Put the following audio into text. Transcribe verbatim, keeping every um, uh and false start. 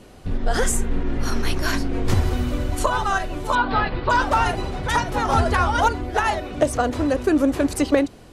Was? Oh mein Gott. Vorbeugen, vorbeugen, vorbeugen! Köpfe runter und bleiben! Es waren hundertfünfundfünfzig Menschen.